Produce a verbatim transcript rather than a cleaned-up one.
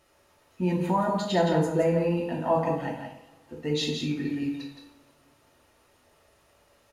He informed Generals Blamey and Auchenpike that they should be relieved.